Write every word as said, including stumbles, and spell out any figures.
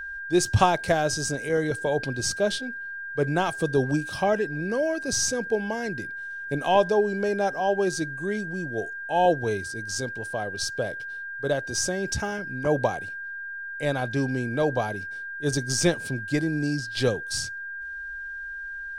This podcast is an area for open discussion, but not for the weak-hearted nor the simple-minded. And although we may not always agree, we will always exemplify respect. But at the same time, nobody, and I do mean nobody, is exempt from getting these jokes.